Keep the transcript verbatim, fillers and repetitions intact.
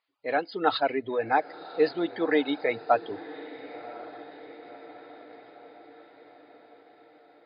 Erantzuna jarri duenak ez du iturririk aipatu.